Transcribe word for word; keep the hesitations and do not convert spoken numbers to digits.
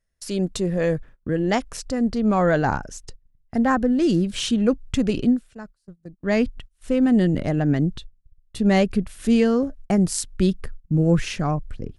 seemed to her relaxed and demoralized, and I believe she looked to the influx of the great feminine element to make it feel and speak more sharply.